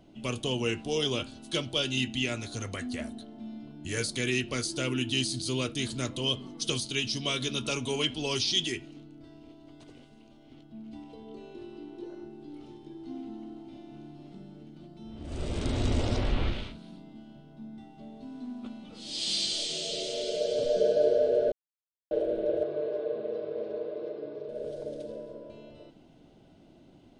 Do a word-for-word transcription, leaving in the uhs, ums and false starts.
портовое пойло в компании пьяных работяг. Я скорее поставлю десять золотых на то, что встречу мага на торговой площади.